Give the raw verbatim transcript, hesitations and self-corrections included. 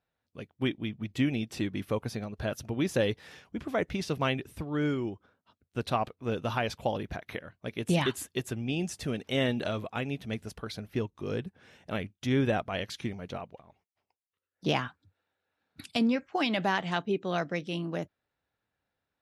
Like we, we, we do need to be focusing on the pets, but we say we provide peace of mind through the top, the, the highest quality pet care. Like it's, yeah. it's, it's a means to an end of, I need to make this person feel good. And I do that by executing my job well. Yeah. And your point about how people are breaking with